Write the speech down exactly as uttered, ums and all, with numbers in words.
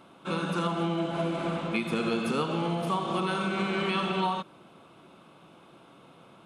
لتبتغوا فضلا من ربكم